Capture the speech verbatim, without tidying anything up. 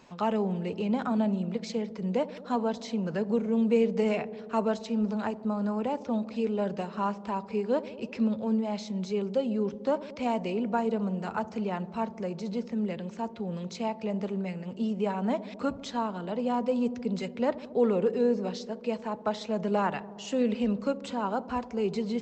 Garawumly ene anonimlik şertinde habarçymyda gurrun berdi. Habarçymydyň aýtmagyna görä soňky ýyllarda has takygy iki ming on beşinji ýylda ýurtda täzeýil bayramynda atylýan partlaýjy jisimleriň satywynyň çäklendirilmeginiň ideýany köp çağalar ýa-da ýetginjekler olary öz başlyk ýasap başladylar. Şu ýyl hem köp çağa partlaýjy